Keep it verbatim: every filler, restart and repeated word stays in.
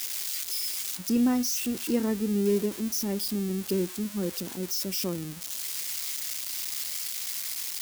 Die meisten ihrer Gemälde und Zeichnungen gelten heute als verschollen.